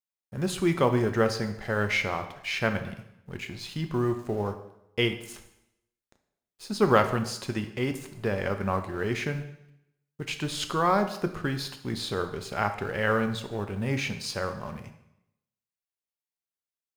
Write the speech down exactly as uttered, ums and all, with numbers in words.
And this week I'll be addressing Parashat Shemini, which is Hebrew for eighth. This is a reference to the eighth day of inauguration, which describes the priestly service after Aaron's ordination ceremony.